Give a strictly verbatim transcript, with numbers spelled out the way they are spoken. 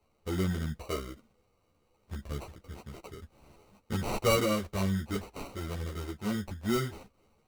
aluminum pad in place of the Christmas tree. Instead, I've done this, I'm going to use